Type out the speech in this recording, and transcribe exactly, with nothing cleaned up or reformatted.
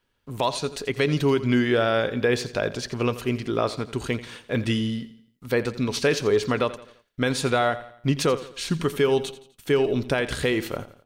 was het. Ik weet niet hoe het nu uh, in deze tijd is. Ik heb wel een vriend die er laatst naartoe ging en die weet dat het nog steeds zo is, maar dat mensen daar niet zo super veel, veel om tijd geven.